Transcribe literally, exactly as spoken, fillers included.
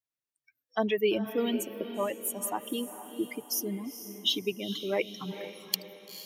Under the influence of the poet Sasaki Fukitsuna, she began to write tanka.